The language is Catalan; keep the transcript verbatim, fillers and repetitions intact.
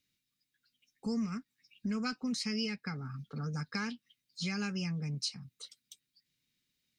Kuma no va aconseguir acabar, però el Dakar ja l'havia enganxat.